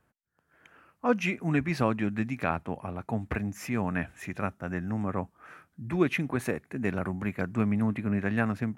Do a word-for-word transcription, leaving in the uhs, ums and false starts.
Oggi un episodio dedicato alla comprensione. Si tratta del numero duecentocinquantasette della rubrica due minuti con italiano semplice